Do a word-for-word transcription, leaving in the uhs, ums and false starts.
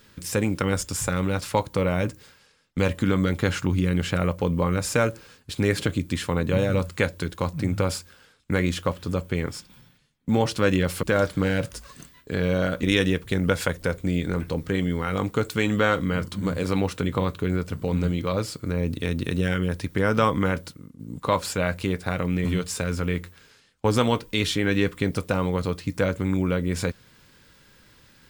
Szerintem ezt a számlát faktoráld, mert különben cashflow hiányos állapotban leszel, és nézd, csak itt is van egy ajánlat, kettőt kattintasz, meg is kaptad a pénzt. Most vegyél fel, mert e, egyébként befektetni, nem tudom, prémium államkötvénybe, mert ez a mostani kamatkörnyezetre pont nem igaz, de egy, egy, egy elméleti példa, mert kapsz rá két, három, négy, öt százalék hozamot, és én egyébként a támogatott hitelt meg nulla egész egy